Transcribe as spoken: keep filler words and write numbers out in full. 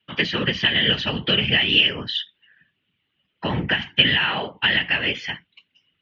te sobresalen los autores gallegos, con Castelao a la cabeza.